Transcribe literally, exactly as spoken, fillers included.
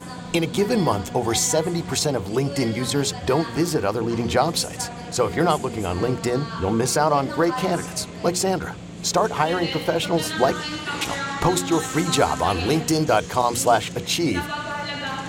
In a given month, over seventy percent of LinkedIn users don't visit other leading job sites. So if you're not looking on LinkedIn, you'll miss out on great candidates like Sandra. Start hiring professionals like, post your free job on linkedin dot com slash achieve